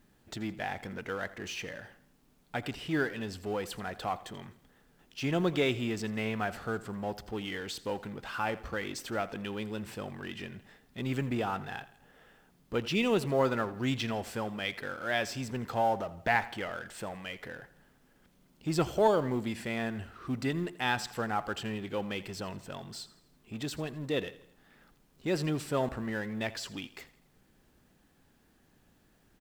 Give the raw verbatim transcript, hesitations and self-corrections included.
to be back in the director's chair. I could hear it in his voice when I talked to him. Gino McGahey is a name I've heard for multiple years spoken with high praise throughout the New England film region, and even beyond that. But Gino is more than a regional filmmaker, or as he's been called, a backyard filmmaker. He's a horror movie fan who didn't ask for an opportunity to go make his own films. He just went and did it. He has a new film premiering next week.